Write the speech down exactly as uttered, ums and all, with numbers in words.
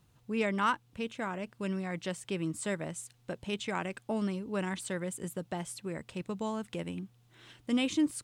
We are not patriotic when we are just giving service, but patriotic only when our service is the best we are capable of giving. The nation's